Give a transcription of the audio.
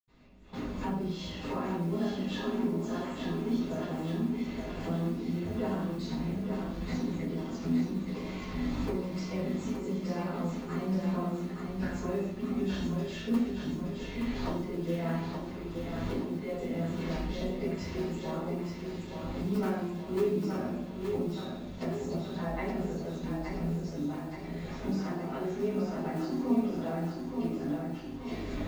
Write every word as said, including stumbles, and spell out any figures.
habe ich vor einem Monat entschuldigen gesagt, schon nicht verstanden, von Judah und Judah und er bezieht sich da auf eine von zwölf biblischen Schriften und in der, in der er sich da beschäftigt, geht es darum, wie man leben soll und das ist doch total einfach, dass das total einfach ist, man muss einfach alles nehmen, was auf einen zukommt und dann geht es dann.